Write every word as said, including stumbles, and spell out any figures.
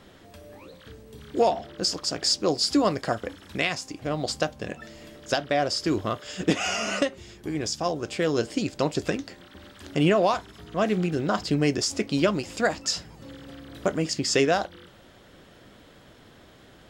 Whoa, this looks like spilled stew on the carpet. Nasty. I almost stepped in it. Is that bad a stew, huh? We can just follow the trail of the thief, don't you think? And you know what? It might even be the nut who made the sticky, yummy threat. What makes me say that?